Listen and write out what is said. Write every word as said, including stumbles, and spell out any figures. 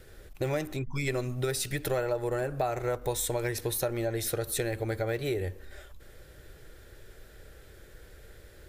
Nel momento in cui io non dovessi più trovare lavoro nel bar, posso magari spostarmi nella ristorazione come cameriere.